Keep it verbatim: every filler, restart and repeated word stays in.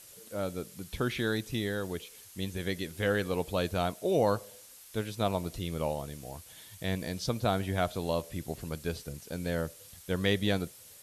uh, the, the tertiary tier, which means they get very little play time, or they're just not on the team at all anymore. And and sometimes you have to love people from a distance, and they're they're maybe on the